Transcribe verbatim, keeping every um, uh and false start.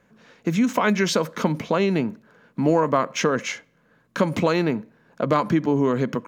If you find yourself complaining more about church, complaining about people who are hypocrites,